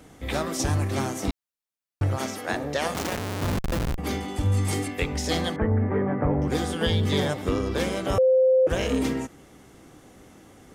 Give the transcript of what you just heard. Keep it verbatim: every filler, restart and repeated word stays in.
Come Santa Claus, Santa Claus ran down fixing and fixing an oldest reindeer, pulling off reins.